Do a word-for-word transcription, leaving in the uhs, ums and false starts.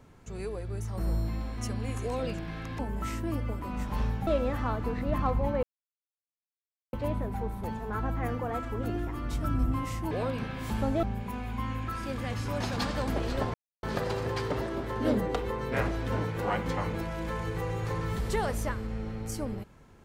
属于违规操作，请立即处理。我们睡过的时候。您好，九十一号工位 Jason 猝死，请麻烦派人过来处理一下。这明明是我。总经，现在说什么都没用。任务完成。这下就没。